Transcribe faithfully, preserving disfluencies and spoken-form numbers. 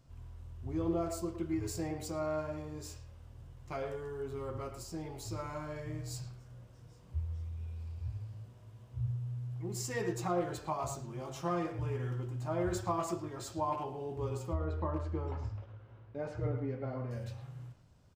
Wheel nuts look to be the same size. Tires are about the same size. I would say the tires possibly. I'll try it later, but the tires possibly are swappable, but as far as parts goes, that's going to be about it.